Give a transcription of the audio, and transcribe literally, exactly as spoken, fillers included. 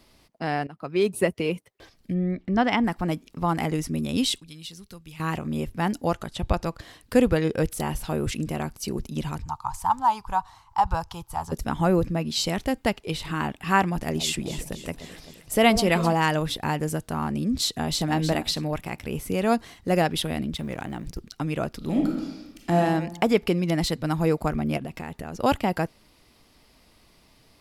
a végzetét. Na de ennek van egy van előzménye is, ugyanis az utóbbi három évben orka csapatok körülbelül ötszáz hajós interakciót írhatnak a számlájukra, ebből kétszázötven hajót meg is sértettek, és hár, hármat el is süllyesztettek. Szerencsére halálos áldozata nincs, sem emberek, sem orkák részéről, legalábbis olyan nincs, amiről, nem tud, amiről tudunk. Egyébként minden esetben a hajókormány érdekelte az orkákat,